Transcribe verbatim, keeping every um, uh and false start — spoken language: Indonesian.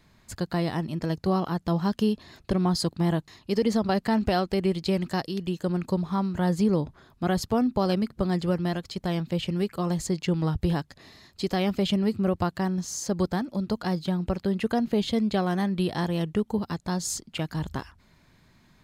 kekayaan intelektual atau haki termasuk merek. Itu disampaikan P L T Dirjen K I di Kemenkumham Razilo merespon polemik pengajuan merek Citayam Fashion Week oleh sejumlah pihak. Citayam Fashion Week merupakan sebutan untuk ajang pertunjukan fashion jalanan di area Dukuh Atas, Jakarta.